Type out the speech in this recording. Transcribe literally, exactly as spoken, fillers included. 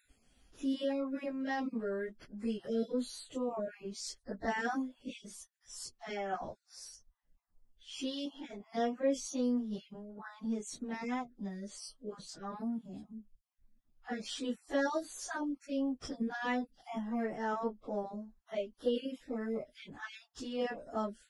He remembered the old stories about his spells. She had never seen him when his madness was on him, but she felt something tonight at her elbow that gave her an idea of